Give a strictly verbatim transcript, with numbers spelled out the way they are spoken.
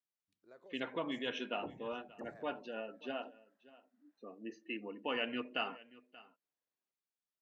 Fino a qua mi piace tanto, eh? Fino a qua già, già insomma, mi stimoli. Poi anni ottanta.